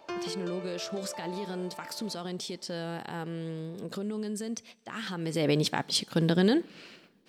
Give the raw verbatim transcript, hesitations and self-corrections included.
technologisch hochskalierend, wachstumsorientierte ähm, Gründungen sind. Da haben wir sehr wenig weibliche Gründerinnen.